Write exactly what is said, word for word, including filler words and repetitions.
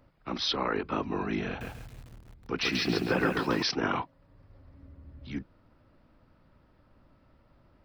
I'm sorry about Maria, but she's in a better place now. You